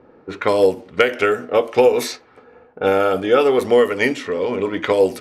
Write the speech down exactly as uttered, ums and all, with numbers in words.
is called Vector, Up Close. Uh, the other was more of an intro. It'll be called